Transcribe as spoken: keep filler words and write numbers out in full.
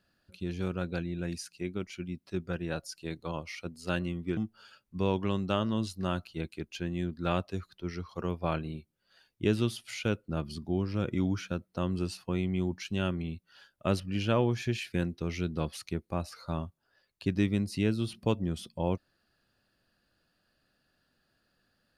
Jeziora Galilejskiego, czyli Tyberiackiego. Szedł za nim wielu, bo oglądano znaki, jakie czynił dla tych, którzy chorowali. Jezus wszedł na wzgórze i usiadł tam ze swoimi uczniami, a zbliżało się święto żydowskie Pascha. Kiedy więc Jezus podniósł oczy,